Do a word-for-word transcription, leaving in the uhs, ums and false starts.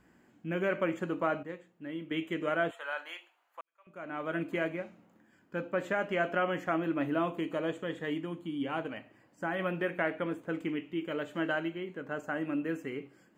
नगर परिषद उपाध्यक्ष नईम बेग के द्वारा शिलालेख फलकम का अनावरण किया गया। तत्पश्चात यात्रा में शामिल महिलाओं के कलश में शहीदों की याद में साईं मंदिर कार्यक्रम स्थल की मिट्टी कलश में डाली गई तथा साईं मंदिर से